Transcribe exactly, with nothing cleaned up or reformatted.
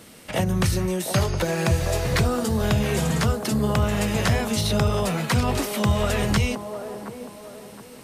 And I'm missing you so bad. Gone away, a month or more. Every show I go before and need